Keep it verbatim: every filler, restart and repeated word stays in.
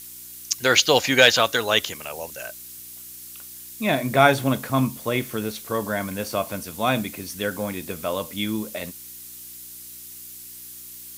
there are still a few guys out there like him, and I love that. Yeah, and guys want to come play for this program and this offensive line because they're going to develop you and